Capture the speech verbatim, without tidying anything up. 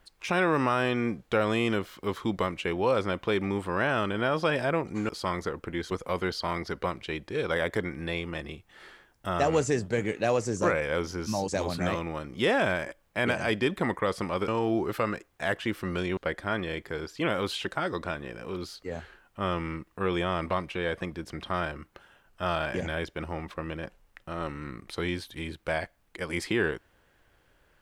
trying to remind Darlene of, of who Bump J was, and I played Move Around, and I was like, I don't know songs that were produced with other songs that Bump J did. Like, I couldn't name any. Um, that was his bigger, that was his, like, right, that was his most, most one, known right? one. Yeah, and yeah. I, I did come across some other, I don't know if I'm actually familiar by Kanye, because, you know, it was Chicago Kanye. That was yeah. um, early on. Bump J, I think, did some time, uh, yeah. and now he's been home for a minute. Um, so he's he's back, at least here.